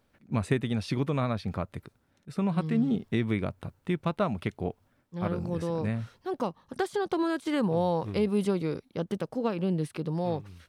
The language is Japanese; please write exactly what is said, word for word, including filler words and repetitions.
まあ、性的な仕事の話に変わっていく。その果てに エーブイ があったっていうパターンも結構あるんですよね。なるほど。なんか私の友達でも エーブイ 女優やってた子がいるんですけども、うん、